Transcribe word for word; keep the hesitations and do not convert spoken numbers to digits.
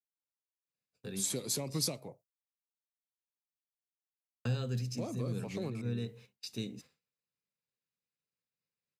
C'est, c'est un peu ça, quoi. Bayağıdır hiç ouais, izlemiyorum. Ouais, böyle, böyle işte